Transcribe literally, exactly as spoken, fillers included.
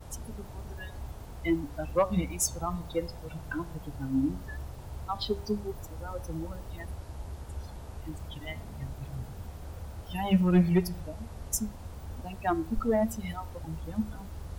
te bevorderen. En Rogne is vooral gekend voor het aantrekken van liefde. Als je het toevoegt, zou het de mogelijkheid en te krijgen gaan veranderen. Ga je voor een gluttenvrij, dan kan Boekenwijd je helpen om geld aan